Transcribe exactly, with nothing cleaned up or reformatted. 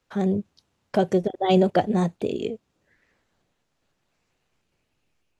感覚がないのかなっていう。